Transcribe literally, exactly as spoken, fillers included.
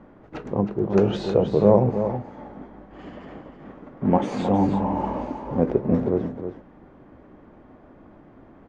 Компьютер собрал масона. Этот не возьмет.